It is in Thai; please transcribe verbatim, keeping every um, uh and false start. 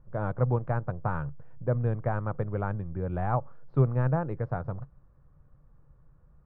กระบวนการต่างๆดำเนินการมาเป็นเวลาหนึ่งเดือนแล้วส่วนงานด้านเอกสารสำคัญ